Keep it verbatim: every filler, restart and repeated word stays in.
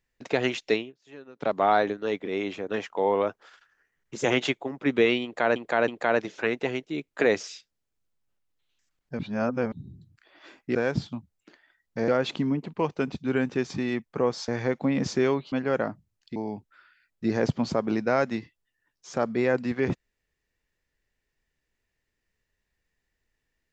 que a gente tem, seja no trabalho, na igreja, na escola. E se a gente cumpre bem, encara, encara, encara de frente, a gente cresce. É verdade. E isso, eu acho que muito importante durante esse processo é reconhecer o que melhorar. O de responsabilidade, saber advertir